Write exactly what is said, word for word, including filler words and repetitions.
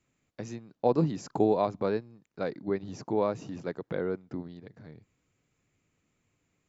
as in although he scold us but then like when he scold us he's like a parent to me that kind